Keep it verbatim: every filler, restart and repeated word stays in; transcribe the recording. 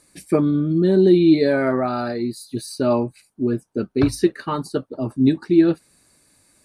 familiarize yourself with the basic concept of nuclear